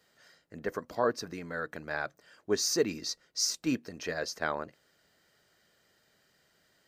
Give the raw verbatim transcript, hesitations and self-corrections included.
In different parts of the American map, with cities steeped in jazz talent.